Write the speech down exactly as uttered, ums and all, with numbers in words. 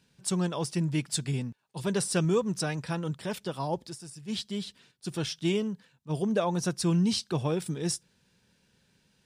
aus dem Weg zu gehen. Auch wenn das zermürbend sein kann und Kräfte raubt, ist es wichtig zu verstehen, warum der Organisation nicht geholfen ist.